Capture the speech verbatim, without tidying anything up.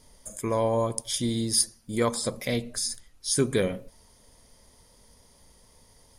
flour, cheese, yolks of eggs, sugar.